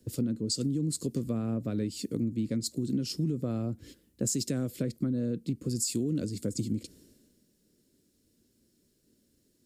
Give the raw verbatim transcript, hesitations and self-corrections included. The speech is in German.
von einer größeren Jungsgruppe war, weil ich irgendwie ganz gut in der Schule war, dass ich da vielleicht meine, die Position, also ich weiß nicht, wie